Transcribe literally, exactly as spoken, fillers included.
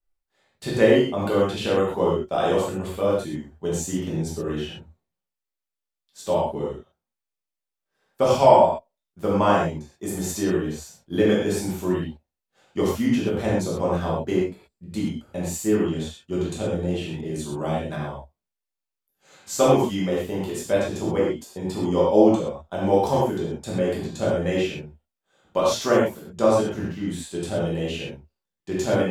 Today, I'm going to share a quote that I often refer to when seeking inspiration. Start quote. The heart, the mind, is mysterious, limitless and free. Your future depends upon how big, deep, and serious your determination is right now. Some of you may think it's better to wait until you're older and more confident to make a determination. But strength doesn't produce determination. Determination